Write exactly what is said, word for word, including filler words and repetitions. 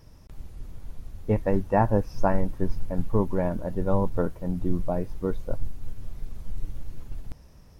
If a data scientist can program, a developer can do vice versa.